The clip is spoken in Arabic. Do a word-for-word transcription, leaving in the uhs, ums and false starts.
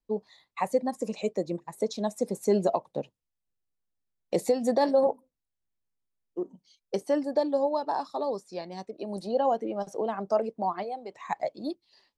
حسيت نفسي في الحته دي، ما حسيتش نفسي في السيلز اكتر. السيلز ده اللي هو السيلز ده اللي هو بقى خلاص، يعني هتبقي مديره وهتبقي مسؤوله عن تارجت معين بتحققيه،